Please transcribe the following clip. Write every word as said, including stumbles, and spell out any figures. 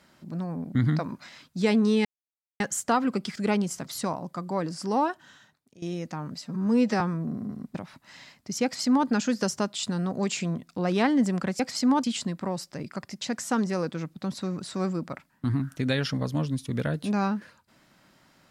Ну, угу. там, я не ставлю каких-то границ, там, все, алкоголь, зло, и там все, мы там... То есть я к всему отношусь достаточно, ну, очень лояльно, демократично, к всему отлично и просто. И как-то человек сам делает уже потом свой, свой выбор. Угу. Ты даешь им возможность убирать? Да.